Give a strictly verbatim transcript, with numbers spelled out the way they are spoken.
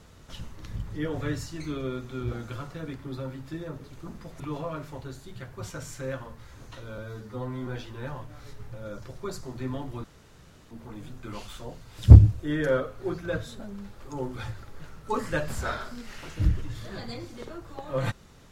Et on va essayer de, de gratter avec nos invités un petit peu pour l'horreur et le fantastique, à quoi ça sert euh, dans l'imaginaire, euh, pourquoi est-ce qu'on démembre, donc on les vide de leur sang, et euh, au-delà de ça, au-delà de ça,